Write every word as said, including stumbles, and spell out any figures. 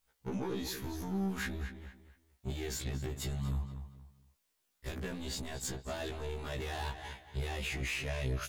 Умоюсь в луже, если дотяну. Когда мне снятся пальмы и моря, я ощущаю, что